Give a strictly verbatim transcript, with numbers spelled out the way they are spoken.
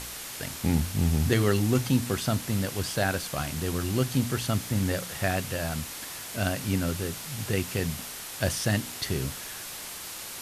thing. Mm-hmm. They were looking for something that was satisfying. They were looking for something that had, um, uh, you know, that they could assent to.